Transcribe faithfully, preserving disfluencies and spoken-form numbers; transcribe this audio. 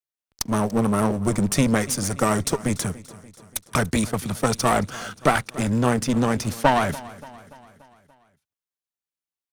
My, one of my old Wigan teammates is the guy who took me to Ibiza for the first time back in nineteen ninety-five.